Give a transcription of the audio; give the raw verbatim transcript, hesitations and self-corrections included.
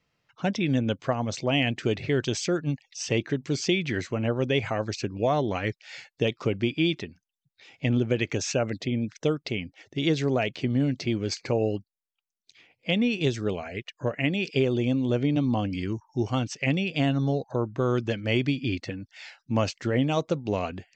hunting in the Promised Land to adhere to certain sacred procedures whenever they harvested wildlife that could be eaten. In Leviticus seventeen thirteen, the Israelite community was told, "Any Israelite or any alien living among you who hunts any animal or bird that may be eaten must drain out the blood